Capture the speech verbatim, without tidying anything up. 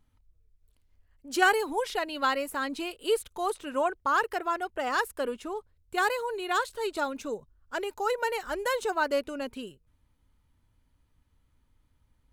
જ્યારે હું શનિવારે સાંજે ઈસ્ટ કોસ્ટ રોડ પાર કરવાનો પ્રયાસ કરું છું ત્યારે હું નિરાશ થઈ જાઉં છું અને કોઈ મને અંદર જવા દેતું નથી.